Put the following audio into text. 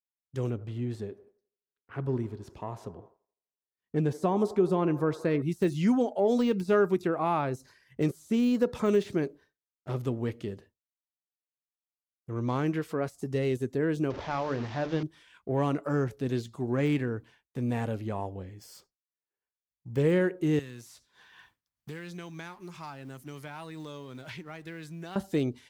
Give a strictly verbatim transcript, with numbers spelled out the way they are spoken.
Don't abuse it. I believe it is possible. And the psalmist goes on in verse eight. He says, you will only observe with your eyes and see the punishment of the wicked. The reminder for us today is that there is no power in heaven or on earth that is greater than that of Yahweh's. There is, there is no mountain high enough, no valley low enough, right? There is nothing